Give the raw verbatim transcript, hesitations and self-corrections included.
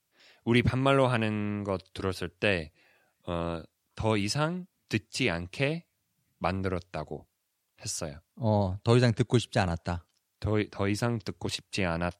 우리 반말로 하는 것 들었을 때 어, 더 이상 듣지 않게 만들었다고 했어요. 어, 더 이상 듣고 싶지 않았다. 더, 더 이상 듣고 싶지 않았,